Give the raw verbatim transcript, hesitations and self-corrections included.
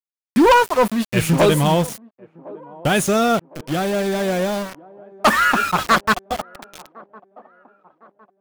Du hast auf mich geschossen. Hinter dem Haus. Scheiße. Ja, ja, ja, ja, ja.